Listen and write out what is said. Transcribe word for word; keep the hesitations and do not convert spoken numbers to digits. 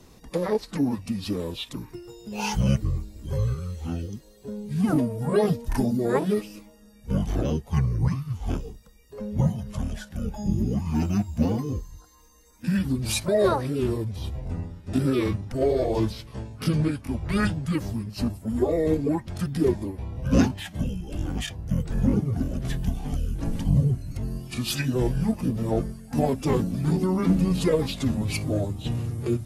after a disaster. You're right, Goliath. But how can we help? We're just a boy-headed ball. Even small hands and paws can make a big difference if we all work together. Let's go ask the grown-ups to help too. To see how you can help, contact Leader in Disaster Response at